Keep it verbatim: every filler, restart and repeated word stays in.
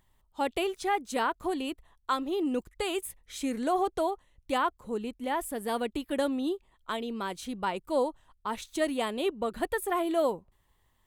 हॉटेलच्या ज्या खोलीत आम्ही नुकतेच शिरलो होतो त्या खोलीतल्या सजावटीकडं मी आणि माझी बायको आश्चर्याने बघतच राहिलो.